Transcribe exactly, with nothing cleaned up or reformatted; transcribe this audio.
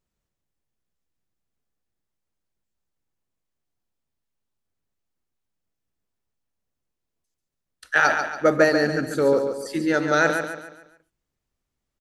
Ah, va bene, nel senso Cillian Murphy.